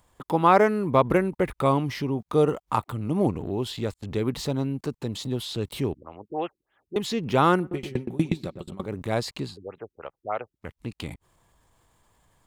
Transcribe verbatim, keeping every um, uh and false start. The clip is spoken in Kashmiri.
کُمارن ببرَن پٮ۪ٹھ کٲم شروٗع کٔر اکھ نموٗنہٕ اوس یتھ ڈیوڈسنن تہٕ تٔمۍ سٕنٛدٮ۪و سٲتھیو بنوومُت اوس، ییٚمہِ سۭتۍ جان پیشن گوئی سپٕز مگر گیس کِس زبردست رفتارس پٮ۪ٹھ نہٕ کینٛہہ۔